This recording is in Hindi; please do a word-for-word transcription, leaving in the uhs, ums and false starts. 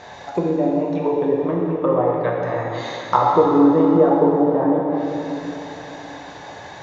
तो विद्यालय की वो प्लेसमेंट भी प्रोवाइड करते हैं। आपको मिलते हैं कि आपको विद्यालय